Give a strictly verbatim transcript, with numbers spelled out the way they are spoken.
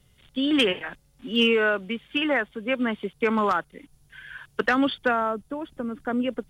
стиле и бессилия судебной системы Латвии. Потому что то, что на скамье подсудимых